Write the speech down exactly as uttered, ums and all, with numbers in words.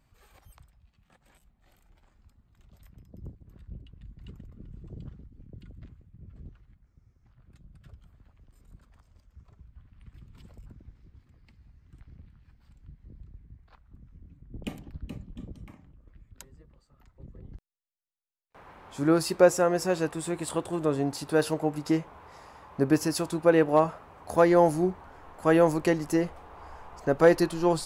Je voulais aussi passer un message à tous ceux qui se retrouvent dans une situation compliquée. Ne baissez surtout pas les bras. Croyez en vous. Croyez en vos qualités. Ce n'a pas été toujours